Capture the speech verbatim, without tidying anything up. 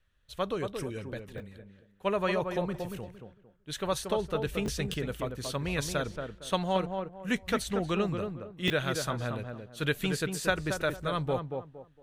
Så vadå jag tror jag är bättre än er? Kolla vad jag har kommit ifrån. Du ska vara stolt att det finns en kille faktiskt som är serb, som har lyckats någorlunda i det här samhället. Så det finns ett serbiskt efternamn bakom.